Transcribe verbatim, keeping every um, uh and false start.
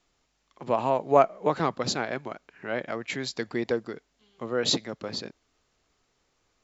about how what what kind of person I am what right I would choose the greater good over a single person